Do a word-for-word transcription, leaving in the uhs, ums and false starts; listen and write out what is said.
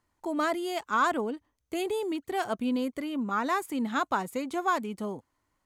કુમારીએ આ રોલ તેની મિત્ર અભિનેત્રી માલા સિન્હા પાસે જવા દીધો.